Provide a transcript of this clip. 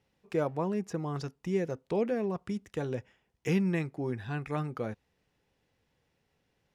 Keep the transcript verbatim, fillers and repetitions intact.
valitsemaansa tietä todella pitkälle ennen kuin hän rankaisi.